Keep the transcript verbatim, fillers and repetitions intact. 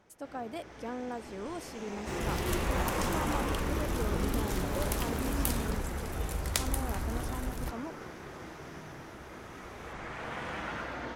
スト会でギャンラジオを知りました。私はあまりテレビを見ないので配信者なんですけど、他の親子のさんのことも